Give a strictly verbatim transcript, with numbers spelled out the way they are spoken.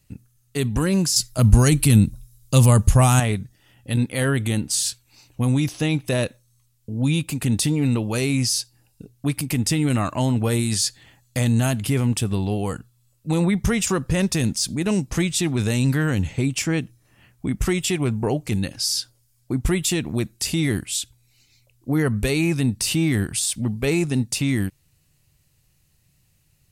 it brings a breaking of our pride and arrogance when we think that we can continue in the ways, we can continue in our own ways and not give them to the Lord. When we preach repentance, we don't preach it with anger and hatred. We preach it with brokenness. We preach it with tears. We are bathed in tears. We're bathed in tears.